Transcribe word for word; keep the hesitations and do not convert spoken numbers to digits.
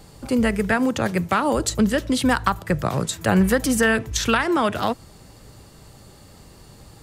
in der Gebärmutter gebaut und wird nicht mehr abgebaut. Dann wird diese Schleimhaut auch